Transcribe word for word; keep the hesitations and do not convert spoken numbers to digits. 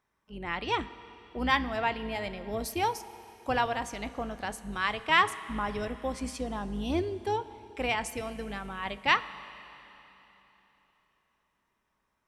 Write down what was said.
Maquinaria, una nueva línea de negocios, colaboraciones con otras marcas, mayor posicionamiento, creación de una marca.